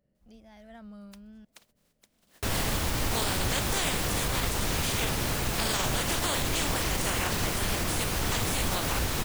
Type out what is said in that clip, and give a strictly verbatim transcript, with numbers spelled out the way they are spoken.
ดีใจด้วยนะมึง